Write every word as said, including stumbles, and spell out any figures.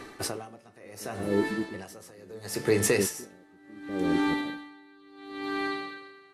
Masalamat lang kay Esa. Pinasasaya daw niya si Princess.